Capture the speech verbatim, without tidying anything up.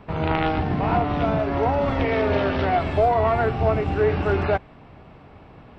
Miles rolling aircraft, four hundred twenty-three percent.